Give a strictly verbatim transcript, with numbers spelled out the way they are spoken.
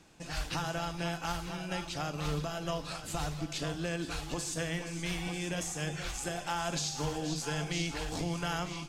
حرم امن کربلا فبکل الحسین میرسه ز عرش روزه میخونم